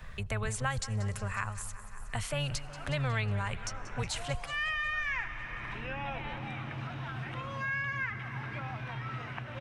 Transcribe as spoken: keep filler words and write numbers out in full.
There was light in the little house, a faint, glimmering light, which flickered.